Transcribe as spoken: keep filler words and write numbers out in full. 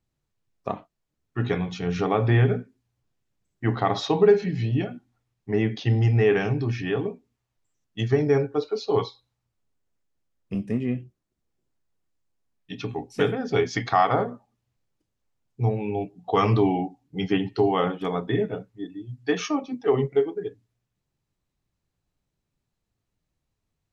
Tá. Porque não tinha geladeira e o cara sobrevivia meio que minerando gelo e vendendo para as pessoas. Entendi. E tipo, Você- beleza, esse cara, não, não- quando inventou a geladeira, ele deixou de ter o emprego dele.